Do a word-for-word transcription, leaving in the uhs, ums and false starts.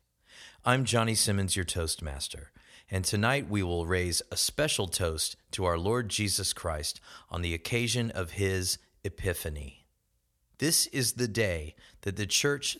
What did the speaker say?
I'm Johnny Simmons, your Toastmaster, and tonight we will raise a special toast to our Lord Jesus Christ on the occasion of His Epiphany. This is the day that the Church